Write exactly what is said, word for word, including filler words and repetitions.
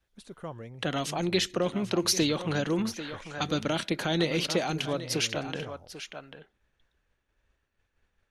Darauf angesprochen, druckste Jochen herum, aber brachte keine echte Antwort zustande.